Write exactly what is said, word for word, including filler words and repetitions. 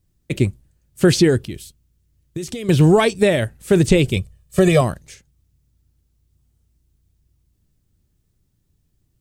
for Syracuse. This game is right there for the taking for the Orange.